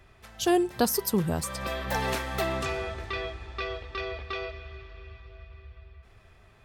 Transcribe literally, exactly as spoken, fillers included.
Schön, dass du zuhörst.